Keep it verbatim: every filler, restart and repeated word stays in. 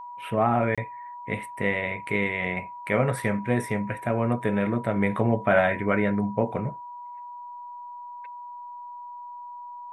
suave, este, que, que bueno, siempre, siempre está bueno tenerlo también como para ir variando un poco, ¿no?